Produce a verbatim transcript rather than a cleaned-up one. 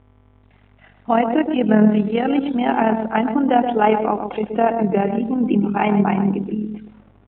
Heute geben sie jährlich mehr als hundert Live-Auftritte, überwiegend im Rhein-Main-Gebiet.